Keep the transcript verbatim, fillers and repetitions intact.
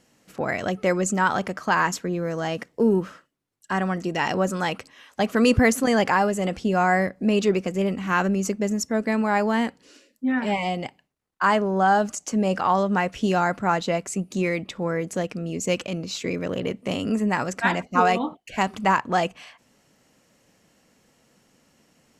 for it. Like there was not like a class where you were like, ooh, I don't want to do that. It wasn't like, like for me personally, like I was in a P R major because they didn't have a music business program where I went. Yeah. And I loved to make all of my P R projects geared towards like music industry related things. And that was kind That's of how cool. I kept that like